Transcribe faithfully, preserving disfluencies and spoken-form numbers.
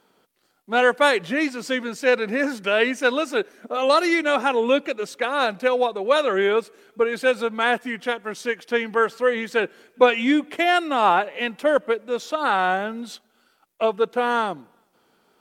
Matter of fact, Jesus even said in his day, he said, listen, a lot of you know how to look at the sky and tell what the weather is, but it says in Matthew chapter sixteen, verse three, he said, but you cannot interpret the signs of the time.